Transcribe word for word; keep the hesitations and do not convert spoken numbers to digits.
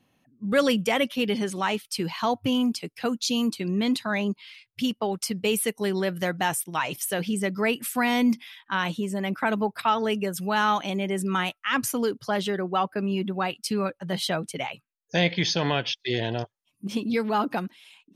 really dedicated his life to helping, to coaching, to mentoring people to basically live their best life. So he's a great friend. Uh, he's an incredible colleague as well. And it is my absolute pleasure to welcome you, Dwight, to the show today. Thank you so much, Deanna. You're welcome.